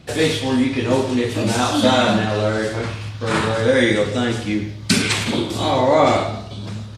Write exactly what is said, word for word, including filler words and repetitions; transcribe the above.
Fix where you can open it from the outside now, Larry. There you go, thank you. All right.